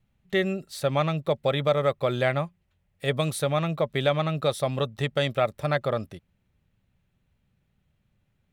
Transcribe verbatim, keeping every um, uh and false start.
Martin ସେମାନଙ୍କ ପରିବାରର କଲ୍ୟାଣ ଏବଂ ସେମାନଙ୍କ ପିଲାମାନଙ୍କ ସମୃଦ୍ଧି ପାଇଁ ପ୍ରାର୍ଥନା କରନ୍ତି ।